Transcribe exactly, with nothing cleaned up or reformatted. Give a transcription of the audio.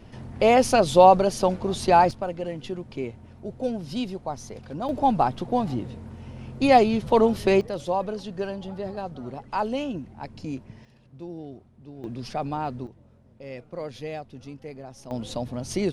Essas obras são cruciais para garantir o quê? O convívio com a seca, não o combate, o convívio. E aí foram feitas obras de grande envergadura. Além aqui do, do, do chamado é, projeto de integração do São Francisco,